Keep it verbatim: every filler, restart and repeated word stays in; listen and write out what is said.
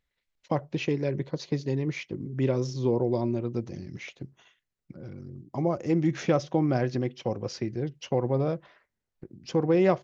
Farklı şeyler birkaç kez denemiştim. Biraz zor olanları da denemiştim. Ee, Ama en büyük fiyaskom mercimek çorbasıydı. Çorbada çorbayı